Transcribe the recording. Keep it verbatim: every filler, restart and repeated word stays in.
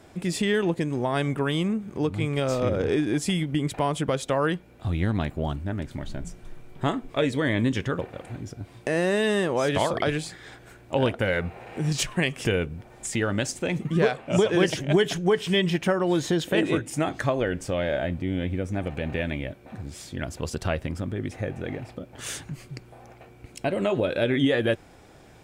He's here, looking lime green. Looking, uh, is, is he being sponsored by Starry? Oh, you're Mike one. That makes more sense. Huh? Oh, he's wearing a Ninja Turtle though. He's a eh, well, I just, I just. Oh, like the the drink, the Sierra Mist thing. Yeah. which which which Ninja Turtle is his favorite? It, it's not colored, so I, I do. He doesn't have a bandana yet because you're not supposed to tie things on babies' heads, I guess. But I don't know what. I don't, yeah, that.